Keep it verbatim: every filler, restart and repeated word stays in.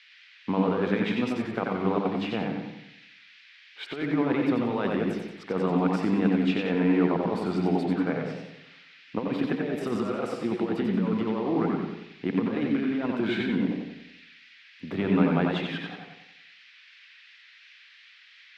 Молодая женщина слегка повела плечами. «Что и говорить, он молодец», — сказал Максим, не отвечая на ее вопросы, зло усмехаясь. «Но ухитряется за раз и уплатить долги Лауры и подарить бриллианты жене. Дрянной мальчишка».